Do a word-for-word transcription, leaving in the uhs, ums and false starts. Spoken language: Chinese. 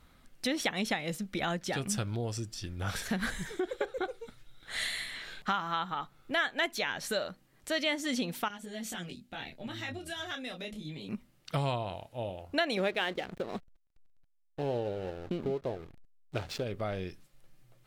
就是想一想也是不要讲，就沉默是金啊。好好好，那那假设这件事情发生在上礼拜，我们还不知道他没有被提名。哦哦，那你会跟他讲什么？哦，我懂。那、嗯啊、下礼拜